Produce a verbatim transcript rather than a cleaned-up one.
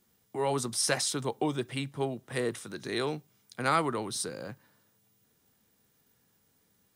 we're always obsessed with what other people paid for the deal. And I would always say,